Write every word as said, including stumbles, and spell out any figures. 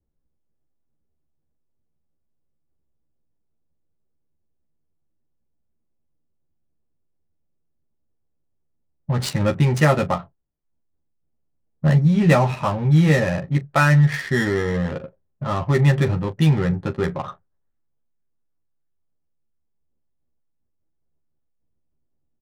我请了病假的吧？那医疗行业一般是啊，会面对很多病人的，对吧？